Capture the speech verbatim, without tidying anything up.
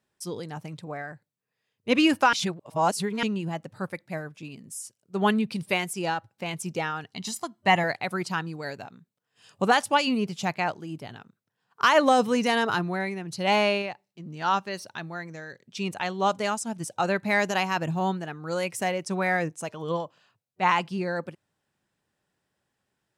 absolutely nothing to wear. Maybe you thought you had the perfect pair of jeans, the one you can fancy up, fancy down, and just look better every time you wear them. Well, that's why you need to check out Lee Denim. I love Lee Denim. I'm wearing them today in the office. I'm wearing their jeans. I love, they also have this other pair that I have at home that I'm really excited to wear. It's like a little baggier, but